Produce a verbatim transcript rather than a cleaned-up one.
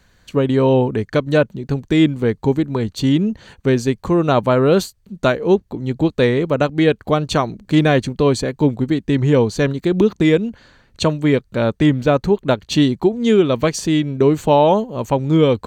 Radio để cập nhật những thông tin về covid mười chín, về dịch coronavirus tại Úc cũng như quốc tế. Và đặc biệt quan trọng, kỳ này chúng tôi sẽ cùng quý vị tìm hiểu xem những cái bước tiến trong việc uh, tìm ra thuốc đặc trị cũng như là vaccine đối phó uh, phòng ngừa